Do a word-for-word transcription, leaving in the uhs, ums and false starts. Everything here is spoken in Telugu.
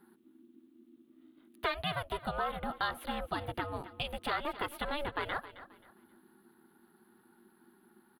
తండ్రి వద్ద కుమారుడు ఆశ్రయం పొందటము ఇది చాలా కష్టమైన పనా?